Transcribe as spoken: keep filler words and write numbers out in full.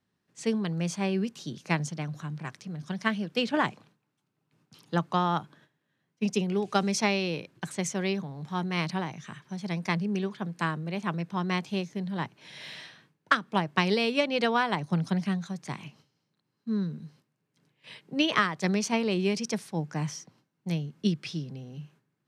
ซึ่งมันไม่ใช่วิธีการแสดงความรักที่มันค่อนข้างเฮลตี้เท่าไหร่แล้วก็จริงๆลูกก็ไม่ใช่ accessory ของพ่อแม่เท่าไหร่ค่ะเพราะฉะนั้นการที่มีลูกทำตามไม่ได้ทำให้พ่อแม่เท่ขึ้นเท่าไหร่อ่ะปล่อยไปเลเยอร์นี้ได้ว่าหลายคนค่อนข้างเข้าใจอืมนี่อาจจะไม่ใช่เลเยอร์ที่จะโฟกัสใน อี พี นี้